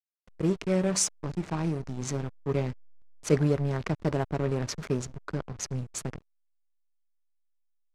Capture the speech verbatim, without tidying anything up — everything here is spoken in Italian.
Spreaker, Spotify o Deezer, oppure seguirmi al Caffè della Paroliera su Facebook o su Instagram.